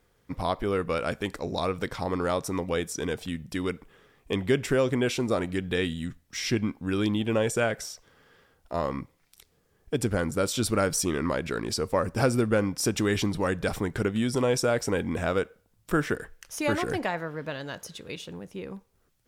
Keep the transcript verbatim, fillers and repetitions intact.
popular, but I think a lot of the common routes in the whites, and if you do it in good trail conditions on a good day, you shouldn't really need an ice axe. Um, it depends. That's just what I've seen in my journey so far. Has there been situations where I definitely could have used an ice axe and I didn't have it? For sure. See, For I don't sure. think I've ever been in that situation with you.